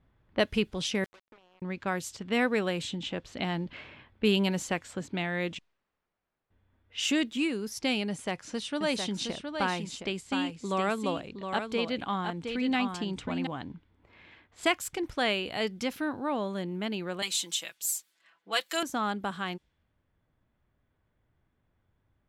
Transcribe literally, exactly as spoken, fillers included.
that people shared with me in regards to their relationships and being in a sexless marriage. Should You Stay in a Sexless Relationship, a sexless relationship by Stacy Laura Lloyd, Laura updated Lloyd, on three nineteen twenty-one. Sex can play a different role in many relationships. What goes on behind